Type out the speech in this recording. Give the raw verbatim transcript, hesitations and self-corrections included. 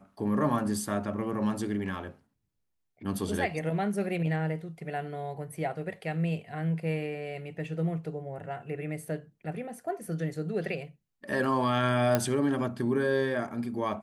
come romanzo è stata proprio un romanzo criminale. Non so se Lo sai che il l'hai... romanzo criminale tutti me l'hanno consigliato perché a me anche mi è piaciuto molto Gomorra. Le prime sta- La prima, quante stagioni sono? Due, tre? Eh no, eh, secondo me ne ha fatte pure anche quattro.